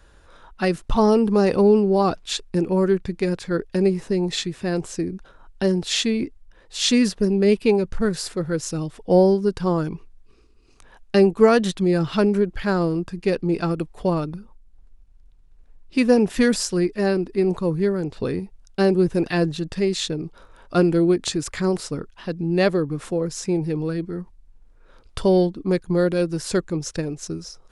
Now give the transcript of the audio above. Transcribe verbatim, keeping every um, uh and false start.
I've pawned my own watch in order to get her anything she fancied, and she, she's been making a purse for herself all the time, and grudged me a hundred pound to get me out of quad. He then fiercely and incoherently, and with an agitation under which his counsellor had never before seen him labour, told McMurdo the circumstances.